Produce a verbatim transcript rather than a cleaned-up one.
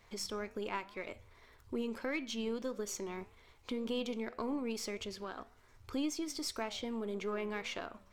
historically accurate. We encourage you, the listener, to engage in your own research as well. Please use discretion when enjoying our show.